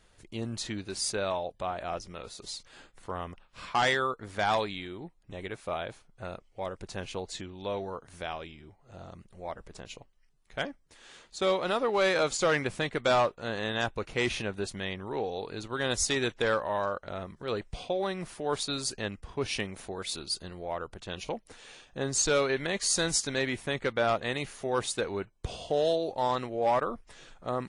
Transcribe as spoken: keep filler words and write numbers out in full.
into the cell by osmosis from higher value, negative five, uh, water potential to lower value um, water potential. Okay? So another way of starting to think about an application of this main rule is we're going to see that there are um, really pulling forces and pushing forces in water potential. And so it makes sense to maybe think about any force that would pull on water um,